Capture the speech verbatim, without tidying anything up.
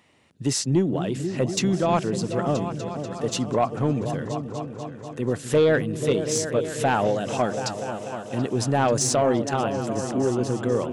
This new wife had two daughters of her own that she brought home with her. They were fair in face, but foul at heart, and it was now a sorry time for the poor little girl.